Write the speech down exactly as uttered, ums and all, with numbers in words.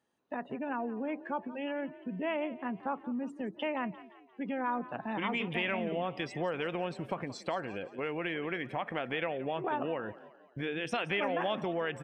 that you're gonna wake up later today and talk to Mister K and figure out. Uh, what do you mean they don't want this war? They're the ones who fucking started it. What, what, are, what are they talking about? They don't want well, the war. It's not. They don't want the war. It's